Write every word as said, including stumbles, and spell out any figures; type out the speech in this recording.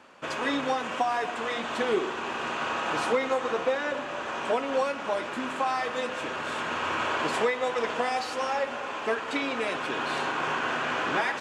three one five three two. The swing over the bed, twenty-one point two five inches. The swing over the cross slide, thirteen inches. Max